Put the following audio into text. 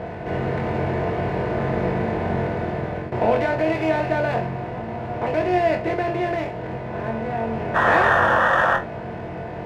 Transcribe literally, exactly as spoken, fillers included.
हो जा अंकल जी, की हाल चाल है? अंकल जी इतने में नहीं है।